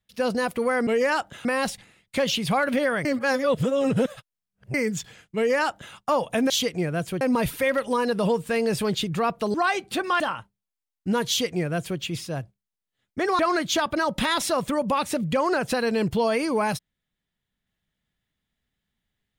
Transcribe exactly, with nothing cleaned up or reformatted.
She doesn't have to wear a yep, mask because she's hard of hearing. Means, but yep. Oh, and the shitting you. That's what. And my favorite line of the whole thing is when she dropped the right to my. I'm not shitting you. That's what she said. Meanwhile, donut shop in El Paso threw a box of donuts at an employee who asked.